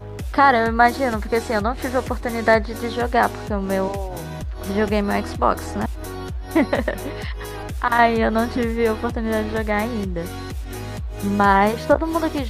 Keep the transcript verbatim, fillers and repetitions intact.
Cara, eu imagino, porque assim, eu não tive a oportunidade de jogar, porque o meu videogame é o Xbox, né? Ai, eu não tive a oportunidade de jogar ainda. Mas todo mundo que